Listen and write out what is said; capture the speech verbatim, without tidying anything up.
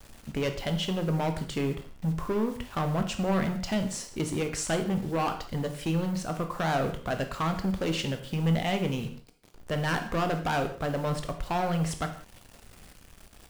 The attention of the multitude improved how much more intense is the excitement wrought in the feelings of a crowd by the contemplation of human agony than that brought about by the most appalling spectacle.